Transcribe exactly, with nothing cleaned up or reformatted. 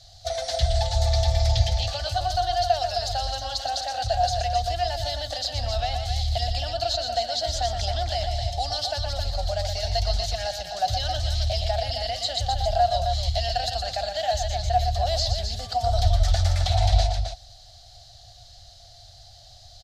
Y conocemos también hasta ahora el estado de nuestras carreteras. Precaución en la C M tres mil nueve, en el kilómetro setenta y dos en San Clemente. Un obstáculo fijo por accidente condiciona la circulación. El carril derecho está cerrado. En el resto de carreteras, el tráfico es fluido y cómodo.